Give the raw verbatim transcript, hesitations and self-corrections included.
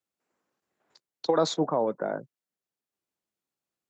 थोड़ा सूखा होता है।